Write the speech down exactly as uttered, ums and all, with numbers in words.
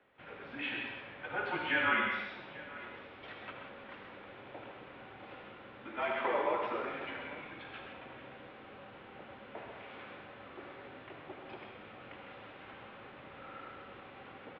position, and that's what generates the nitrile oxide that you need.